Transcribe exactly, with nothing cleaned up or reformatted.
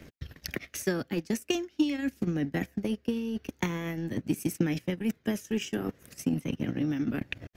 So I just came here for my birthday cake, and this is my favorite pastry shop since I can remember.